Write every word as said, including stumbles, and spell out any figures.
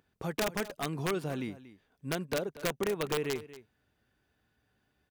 फटाफट अंघोळ झाली. नंतर कपडे वगैरे